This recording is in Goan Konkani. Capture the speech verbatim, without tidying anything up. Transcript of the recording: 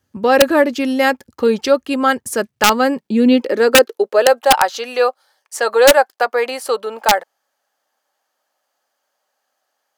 बरगढ़ जिल्ल्यांत खंयच्यो किमान सत्तावन युनिट रगत उपलब्ध आशिल्ल्यो सगळ्यो रक्तपेढी सोदून काड.